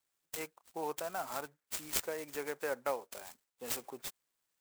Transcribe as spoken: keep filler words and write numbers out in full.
एक वो होता है ना, हर चीज़ का एक जगह पे अड्डा होता है, जैसे कुछ